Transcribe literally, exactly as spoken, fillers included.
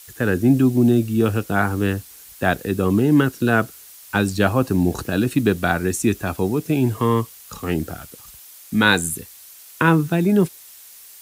بهتر از این دو گونه گیاه قهوه در ادامه مطلب از جهات مختلفی به بررسی تفاوت اینها خواهیم پرداخت. مزه. اولین و